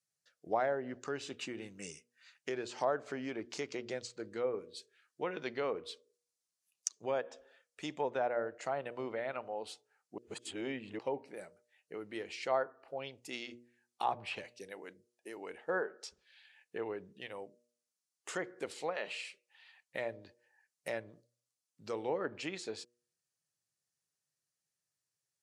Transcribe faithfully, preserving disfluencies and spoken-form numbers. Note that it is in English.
Why are you persecuting me? It is hard for you to kick against the goads. What are the goads? What people that are trying to move animals would do, you poke them. It would be a sharp, pointy object, and it would it would hurt. It would, you know, prick the flesh. And and the Lord Jesus